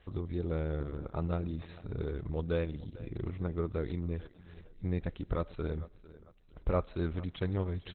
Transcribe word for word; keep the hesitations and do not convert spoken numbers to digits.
bardzo wiele analiz, modeli, różnego rodzaju innych, innej takiej pracy, pracy wyliczeniowej,